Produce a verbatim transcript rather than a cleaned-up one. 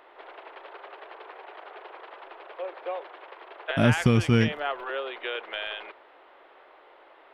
That's so sick. Came out really good, man.